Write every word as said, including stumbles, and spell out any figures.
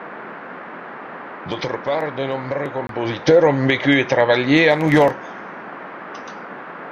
D'autre part, de nombreux compositeurs ont vécu et travaillé à New York.